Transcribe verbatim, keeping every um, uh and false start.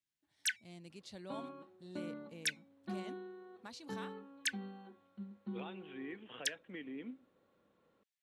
נגיד שלום ל... כן? מה שמך? רן זיו, חיית מילים.